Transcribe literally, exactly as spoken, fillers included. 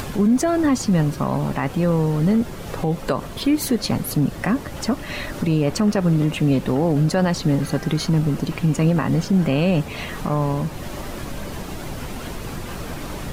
운전하시면서 라디오는 더욱더 필수지 않습니까? 그렇죠? 우리 애청자분들 중에도 운전하시면서 들으시는 분들이 굉장히 많으신데 어,